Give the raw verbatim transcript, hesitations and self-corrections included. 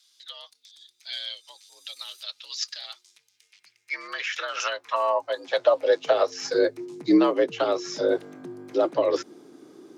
wokół Donalda Tuska. I myślę, że to będzie dobry czas i nowy czas dla Polski.